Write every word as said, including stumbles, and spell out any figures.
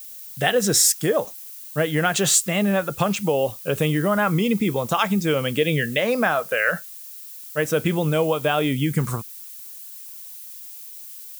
that is a skill, right? You're not just standing at the punch bowl at a thing. You're going out meeting people and talking to them and getting your name out there, right? So that people know what value you can provide.